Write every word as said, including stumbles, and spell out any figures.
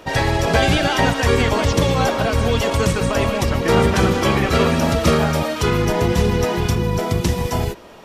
Балерина Анастасия Волочкова разводится со своим мужем.